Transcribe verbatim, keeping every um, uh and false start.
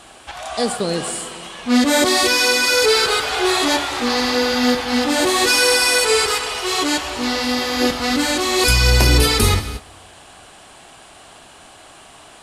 Esto es